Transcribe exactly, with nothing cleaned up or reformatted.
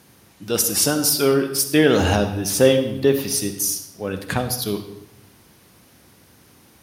Does the sensor still have the same deficits when it comes to